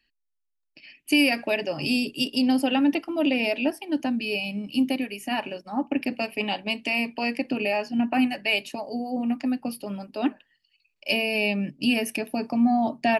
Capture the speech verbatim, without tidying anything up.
Sí, de acuerdo. Y, y, y no solamente como leerlos, sino también interiorizarlos, ¿no? Porque pues finalmente puede que tú leas una página, de hecho hubo uno que me costó un montón, eh, y es que fue como